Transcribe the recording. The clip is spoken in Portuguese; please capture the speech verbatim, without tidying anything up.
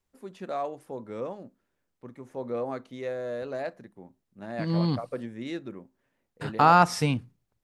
fui tirar o fogão, porque o fogão aqui é elétrico, né? Aquela Hum. capa de vidro. Ele é, Ah, sim.